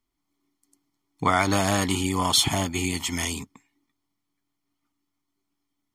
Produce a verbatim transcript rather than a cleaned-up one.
وعلى آله وأصحابه أجمعين.